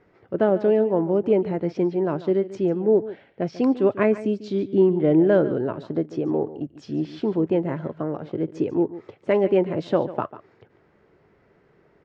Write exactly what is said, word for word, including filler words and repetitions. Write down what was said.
我到中央广播电台的贤琴老师的节目，那新竹 I C 之音任乐伦老师的节目，以及幸福电台何方老师的节目，三个电台受访。